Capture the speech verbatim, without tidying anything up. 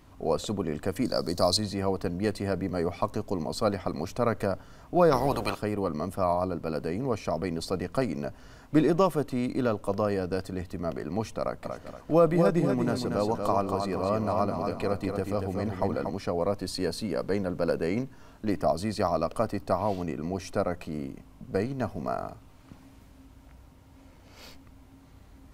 والسبل الكفيلة بتعزيزها وتنميتها بما يحقق المصالح المشتركة ويعود بالخير والمنفعة على البلدين والشعبين الصديقين، بالإضافة إلى القضايا ذات الاهتمام المشترك. وبهذه المناسبة وقع الوزيران على مذكرة تفاهم حول المشاورات السياسية بين البلدين لتعزيز علاقات التعاون المشترك بينهما.